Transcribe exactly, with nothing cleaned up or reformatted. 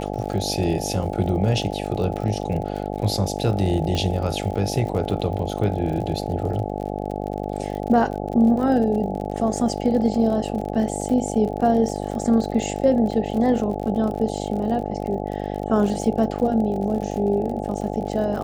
je trouve que c'est, c'est un peu dommage et qu'il faudrait plus qu'on, qu'on s'inspire des, des générations passées, quoi. Toi, t'en penses quoi de, de ce niveau-là ? Bah, moi, enfin, euh, s'inspirer des générations passées, c'est pas forcément ce que je fais, même si au final, je reproduis un peu ce schéma-là, parce que, enfin, je sais pas toi, mais moi, je, enfin, ça fait déjà